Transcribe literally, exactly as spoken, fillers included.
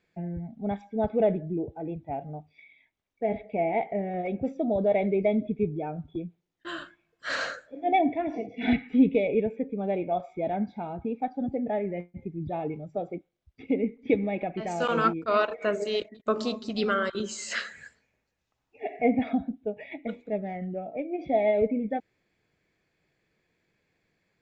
un- una sfumatura di blu all'interno, perché eh, in questo modo rende i denti più bianchi. E non è un caso, infatti, che i rossetti magari rossi, aranciati, facciano sembrare i denti più gialli. Non so se ti è mai Ne capitato sono di... accorta, sì, tipo chicchi di mais. Esatto, è tremendo. E invece utilizzare